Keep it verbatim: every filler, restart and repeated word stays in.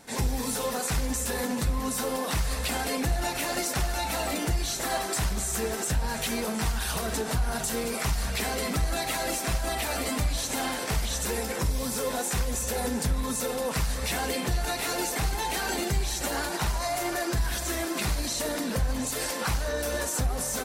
Uso, was denkst denn du so? Kann ich mehr, kann ich mehr, kann ich nicht. Tanz der Tag hier und mach heute Party. Kann ich mehr, kann ich mehr, kann ich nicht. Ich trink Uso, was denkst denn du so? Kann ich mehr, kann ich mehr, kann ich nicht. Eine Nacht im Griechenland, alles außer